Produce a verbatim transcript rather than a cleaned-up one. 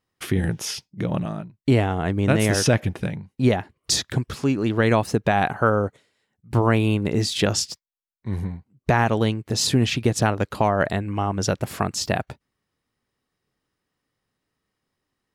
interference going on. Yeah, I mean, that's they the are, second thing. Yeah, t- completely right off the bat, her brain is just mm-hmm. battling as soon as she gets out of the car and mom is at the front step.